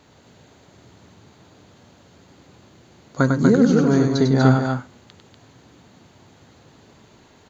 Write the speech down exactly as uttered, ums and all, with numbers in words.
Поддерживаю тебя.